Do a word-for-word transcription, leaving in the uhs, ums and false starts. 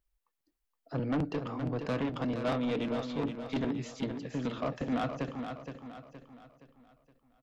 المنطق هو طريقة نظامية للوصول إلى الاستنتاج الخاطئ مع الثقة.